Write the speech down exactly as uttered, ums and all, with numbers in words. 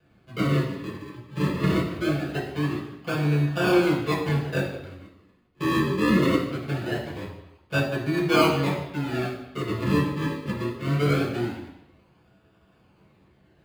I'm an entirely broken head. That the good dog wants to live.